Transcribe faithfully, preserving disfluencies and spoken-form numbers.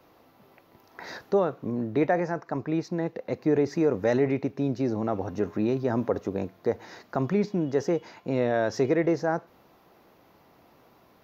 तो डेटा के साथ कंप्लीटनेस, एक्यूरेसी और वैलिडिटी तीन चीज़ होना बहुत ज़रूरी है, ये हम पढ़ चुके हैं। कंप्लीट जैसे सिक्योरिटी के साथ